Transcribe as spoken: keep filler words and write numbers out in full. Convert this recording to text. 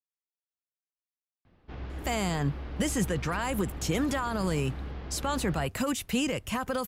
Fan. This is The Drive with Tim Donnelly. Sponsored by Coach Pete at Capital